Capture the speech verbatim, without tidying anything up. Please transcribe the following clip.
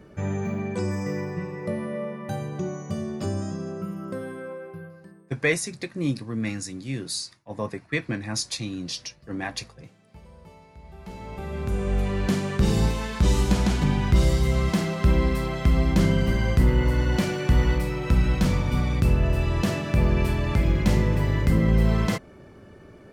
The basic technique remains in use, although the equipment has changed dramatically.